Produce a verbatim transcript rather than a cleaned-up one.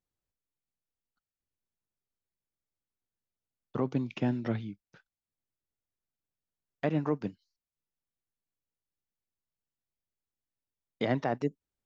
روبن كان رهيب. ارين روبن. يعني انت عديت